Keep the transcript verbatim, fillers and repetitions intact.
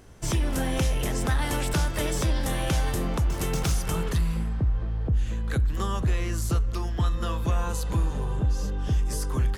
Я знаю, что ты сильная. Смотри, как много из задуманного сбылось, и сколько